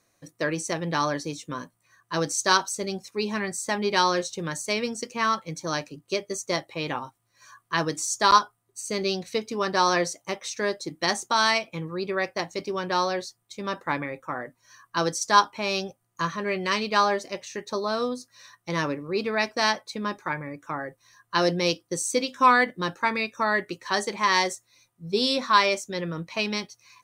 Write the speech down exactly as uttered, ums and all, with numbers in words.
thirty-seven dollars each month. I would stop sending three hundred seventy dollars to my savings account until I could get this debt paid off. I would stop sending fifty-one dollars extra to Best Buy and redirect that fifty-one dollars to my primary card. I would stop paying one hundred ninety dollars extra to Lowe's, and I would redirect that to my primary card. I would make the Citi card my primary card because it has the highest minimum payment,